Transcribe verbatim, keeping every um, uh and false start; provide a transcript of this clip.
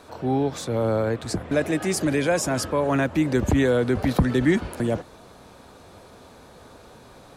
course euh, et tout ça. L'athlétisme, déjà, c'est un sport olympique depuis, euh, depuis tout le début. Il y a